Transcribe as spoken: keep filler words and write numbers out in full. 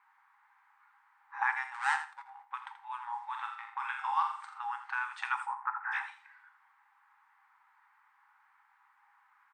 حاجة كمان بتكون موجودة في كل اللغات لو انت بتشيلها فوق ضغط عالي.